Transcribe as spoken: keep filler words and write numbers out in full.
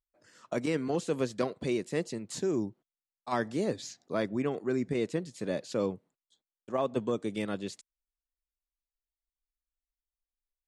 again, most of us don't pay attention to our gifts. Like, we don't really pay attention to that. So throughout the book, again, I just